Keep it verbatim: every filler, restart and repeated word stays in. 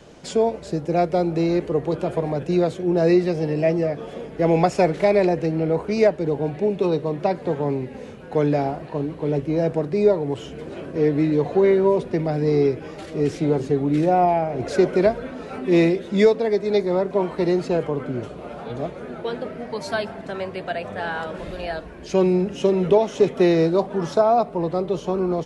Eso se tratan de propuestas formativas, una de ellas en el año, digamos, más cercana a la tecnología, pero con puntos de contacto con, con, la, con, con la actividad deportiva, como eh, videojuegos, temas de eh, ciberseguridad, etcétera, eh, y otra que tiene que ver con gerencia deportiva, ¿verdad? ¿Cuántos cupos hay justamente para esta oportunidad? Son, son dos, este, dos cursadas, por lo tanto son unos